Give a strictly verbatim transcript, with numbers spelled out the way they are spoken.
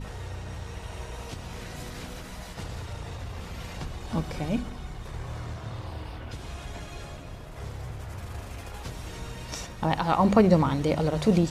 Okay. Vabbè, allora, ho un po' di domande. Allora, tu dici